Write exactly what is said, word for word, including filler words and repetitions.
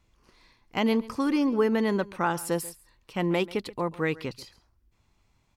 And including women in the process can make it or break it.